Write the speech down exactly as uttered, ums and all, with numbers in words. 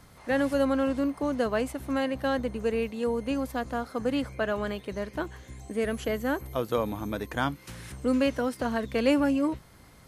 ګرانو کو د منوردونکو د وایس اف امریکا د ډیو ریډیو دغه ساته خبري خبرونه کې درته زیرم شهزاد او زه محمد اکرام رومبه تاسو ته هر کله وایو